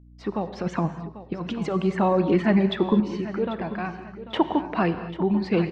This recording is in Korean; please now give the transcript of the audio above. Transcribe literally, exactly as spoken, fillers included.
수가 없어서 여기저기서 예산을 조금씩 끌어다가 초코파이, 몽쉘,